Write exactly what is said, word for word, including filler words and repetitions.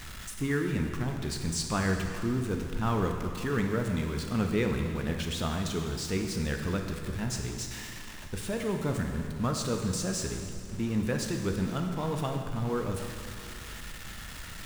Theory and practice conspire to prove that the power of procuring revenue is unavailing when exercised over the states and their collective capacities. The federal government must of necessity be invested with an unqualified power of